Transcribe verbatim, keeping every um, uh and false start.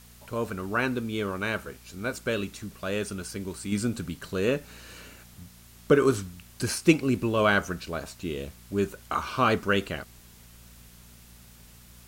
twelve in a random year on average. And that's barely two players in a single season, to be clear. But it was distinctly below average last year with a high breakout.